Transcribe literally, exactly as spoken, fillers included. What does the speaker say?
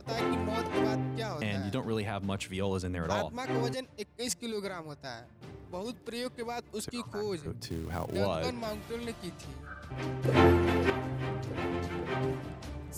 कि मौत के बाद क्या होता है. And you don't really have much violas in there at all. आत्मा का वजन इक्कीस किलोग्राम होता है. बहुत प्रयोग के बाद उसकी खोज डंकन मार्टेल ने की थी.